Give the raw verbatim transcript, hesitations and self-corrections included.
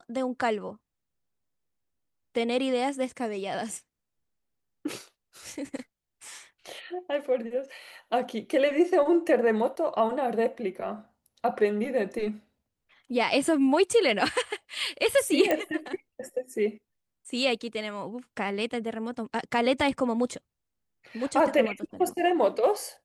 de un calvo. Tener ideas descabelladas. Ay, por Dios. Aquí, ¿qué le dice un terremoto a una réplica? Aprendí de ti. Ya, eso es muy chileno. Eso Sí, sí. este sí, este sí. Sí, aquí tenemos uf, caleta de terremotos. Ah, caleta es como mucho. Muchos Ah, ¿tenéis terremotos muchos tenemos. terremotos?